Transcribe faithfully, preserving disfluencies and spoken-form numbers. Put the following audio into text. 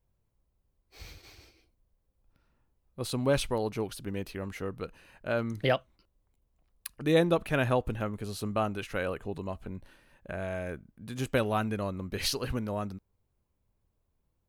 There's some Westworld jokes to be made here, I'm sure, but um, yep. They end up kind of helping him because there's some bandits try to like hold him up, and uh, just by landing on them basically when they land.